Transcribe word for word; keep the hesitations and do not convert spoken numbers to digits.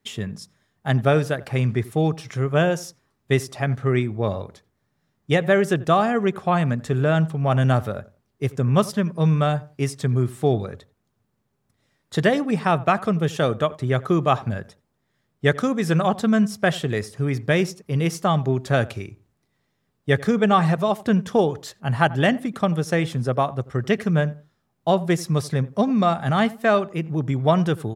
nations and those that came before to traverse this temporary world. Yet there is a dire requirement to learn from one another if the Muslim Ummah is to move forward. Today we have back on the show Doctor Yaqub Ahmed. Yaqub is an Ottoman specialist who is based in Istanbul, Turkey. Yaqub and I have often talked and had lengthy conversations about the predicament of this Muslim Ummah, and I felt it would be wonderful